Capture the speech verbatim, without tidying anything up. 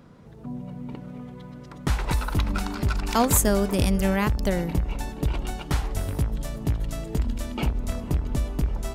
Also, the Indoraptor.